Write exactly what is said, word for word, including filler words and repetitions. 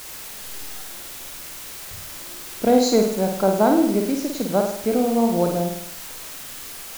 происшествия в казани две тысячи двадцать первого года